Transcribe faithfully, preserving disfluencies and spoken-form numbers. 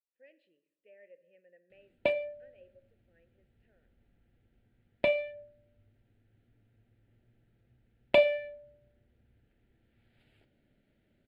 Frenchie stared at him in amazement, unable to find his tongue.